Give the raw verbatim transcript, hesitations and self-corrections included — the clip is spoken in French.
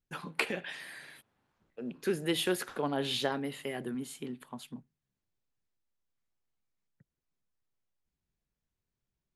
Donc, heu, tous des choses qu'on n'a jamais fait à domicile, franchement.